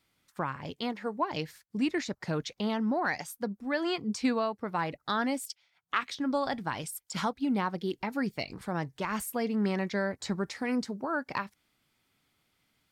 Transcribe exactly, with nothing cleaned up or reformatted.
Fry and her wife, leadership coach Anne Morris, the brilliant duo provide honest, actionable advice to help you navigate everything from a gaslighting manager to returning to work after